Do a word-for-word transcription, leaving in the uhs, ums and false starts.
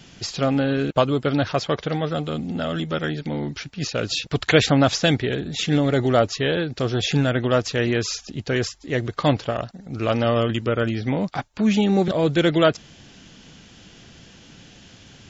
strony padły pewne hasła, które można do neoliberalizmu przypisać. Podkreślam na wstępie silną regulację, to, że silna regulacja jest i to jest jakby kontra dla neoliberalizmu, a później mówię o deregulacji.